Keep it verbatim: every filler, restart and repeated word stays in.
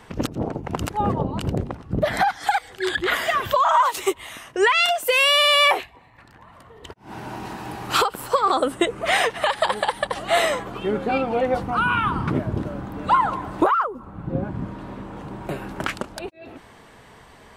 Faen! Lazy! Hva faen? Can you tell the way here from? Ah!